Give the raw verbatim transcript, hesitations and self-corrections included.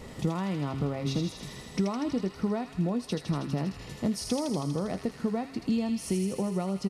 Drying operations dry to the correct moisture content and store lumber at the correct E M C or relative